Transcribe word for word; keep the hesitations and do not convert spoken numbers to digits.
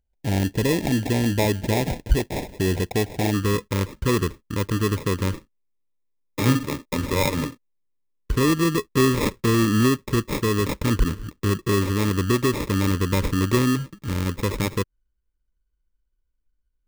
And today I'm joined by Josh Pitts, who is a co-founder of Plated. Welcome to the show, Josh. Thank you. I'm glad. Plated is a new tip service company. It is one of the biggest and one of the best in the game. Uh, just after